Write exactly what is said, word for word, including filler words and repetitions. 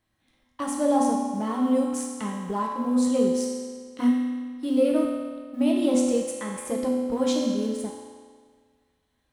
as well as of Mamluks and Blackamoor slaves. And he laid out many estates and set up Persian wheels and